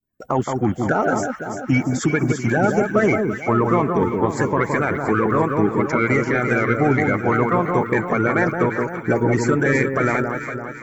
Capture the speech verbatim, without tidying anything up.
auscultada y supervigilada por el país. Por lo pronto, el Consejo Regional, por lo pronto, la Contraloría General de la República, por lo pronto, el Parlamento, la Comisión de Parlamento.